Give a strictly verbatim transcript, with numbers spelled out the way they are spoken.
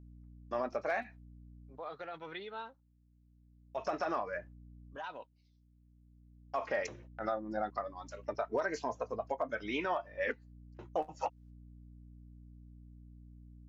novantatré? Un po', ancora un po' prima? ottantanove? Bravo. Ok, no, non era ancora novanta, ottanta. Guarda che sono stato da poco a Berlino e ho fatto